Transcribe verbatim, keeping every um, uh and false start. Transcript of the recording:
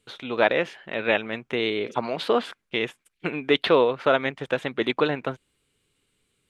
lugares eh, realmente famosos, que es, de hecho, solamente estás en películas, entonces